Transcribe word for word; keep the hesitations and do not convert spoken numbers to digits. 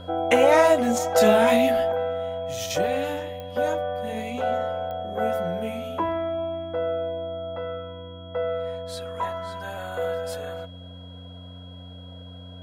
And it's time to share your pain with me. Surrender to